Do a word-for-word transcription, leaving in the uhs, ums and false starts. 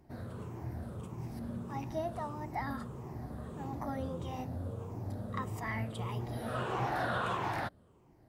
I get all the, I'm going to get a fire jacket.